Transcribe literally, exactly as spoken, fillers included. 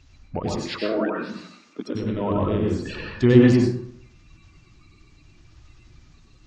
What is it? Scoring. I don't even know what it is. Doing his